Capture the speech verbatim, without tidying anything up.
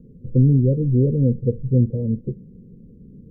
Den nya regeringens representant